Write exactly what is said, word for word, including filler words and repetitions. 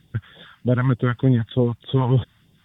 bereme to jako něco, co